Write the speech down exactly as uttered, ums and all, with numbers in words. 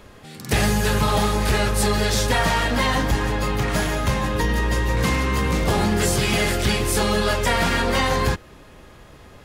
Wende Wolken zu den Sternen und das Licht liegt zur Laterne.